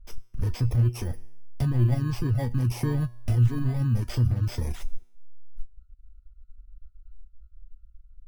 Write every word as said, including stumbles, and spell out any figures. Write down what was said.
That's a culture, and the ones who help make sure everyone makes it home safe.